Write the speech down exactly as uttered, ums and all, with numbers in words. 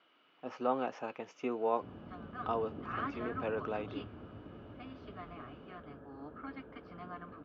As long as I can still walk, I will continue paragliding.